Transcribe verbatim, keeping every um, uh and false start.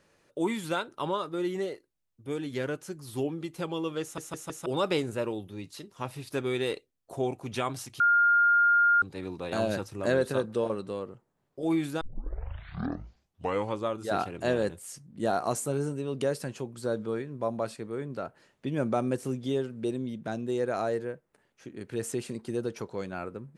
O yüzden ama böyle yine böyle yaratık, zombi temalı vesaire ona benzer olduğu için hafif de böyle korku, jumpscare Devil'da yanlış Evet. Evet hatırlamıyorsam. evet doğru doğru. O yüzden Biohazard'ı Ya seçerim yani. evet ya aslında Resident Evil gerçekten çok güzel bir oyun, bambaşka bir oyun da bilmiyorum, ben Metal Gear benim bende yeri ayrı. Şu, PlayStation ikide de çok oynardım.